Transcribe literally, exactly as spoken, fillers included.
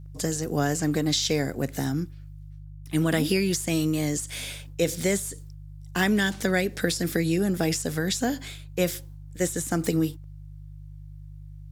as it was, I'm going to share it with them. And what I hear you saying is, if this, I'm not the right person for you and vice versa, if this is something we